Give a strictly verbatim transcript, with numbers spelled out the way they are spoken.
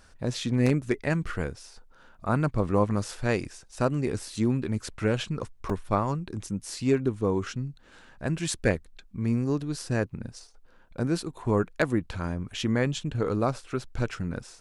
As she named the Empress, Anna Pavlovna's face suddenly assumed an expression of profound and sincere devotion and respect mingled with sadness, and this occurred every time she mentioned her illustrious patroness,